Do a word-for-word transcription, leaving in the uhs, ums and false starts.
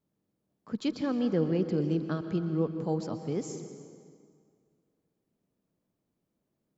Could you tell me the way to Lim Ah Pin Road Post Office?